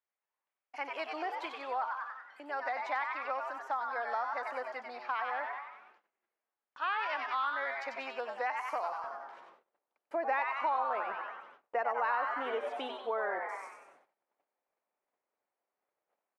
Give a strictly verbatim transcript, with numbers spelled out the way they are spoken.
And it lifted you up. You know that Jackie Wilson song, Your Love Has Lifted Me Higher? I am honored to be the vessel for that calling that allows me to speak words.